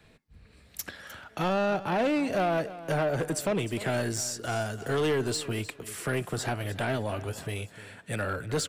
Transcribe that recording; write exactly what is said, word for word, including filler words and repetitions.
Uh, I, uh, uh, it's funny because, uh, earlier this week, Frank was having a dialogue with me in our Discord.